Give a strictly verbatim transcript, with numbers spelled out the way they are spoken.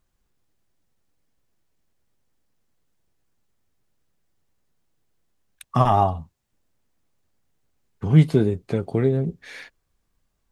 ああ、ドイツで言ったらこれ、